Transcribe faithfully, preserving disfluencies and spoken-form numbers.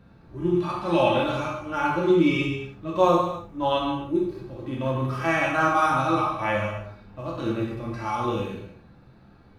ลุงพักตลอดเลยนะครับงานก็ไม่มีแล้วก็นอนปกตินอนบนแคร่หน้าบ้านแล้วก็หลับไปครับแล้วก็ตื่นในตอนเช้าเลย